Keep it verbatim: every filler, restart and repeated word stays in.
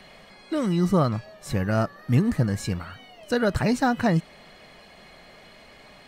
另一侧呢写着明天的戏码。在这台下看